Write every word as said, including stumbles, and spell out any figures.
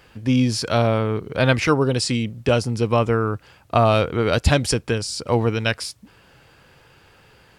these, uh, and I'm sure we're going to see dozens of other uh, attempts at this over the next